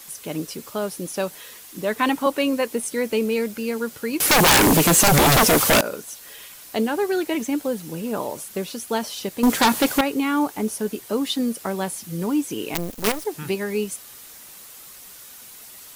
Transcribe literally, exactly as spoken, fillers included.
it's getting too close. And so they're kind of hoping that this year they may be a reprieve for them because some beaches are closed. Another really good example is Wales. There's just less shipping traffic right now, and so the oceans are less noisy. And whales are very